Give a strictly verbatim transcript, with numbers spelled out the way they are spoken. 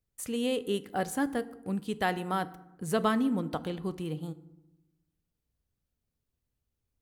اس لیے ایک عرصہ تک ان کی تعلیمات زبانی منتقل ہوتی رہیں۔